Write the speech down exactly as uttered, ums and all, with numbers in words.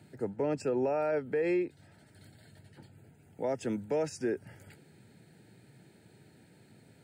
Like a bunch of live bait. Watch them bust it.